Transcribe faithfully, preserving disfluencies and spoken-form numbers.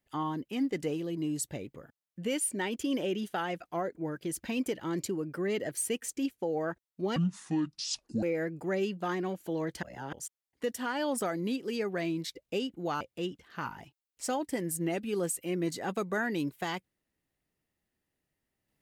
on in the daily newspaper. This nineteen eighty-five artwork is painted onto a grid of sixty-four one-foot square gray vinyl floor tiles. The tiles are neatly arranged eight wide, eight high. Sultan's nebulous image of a burning fact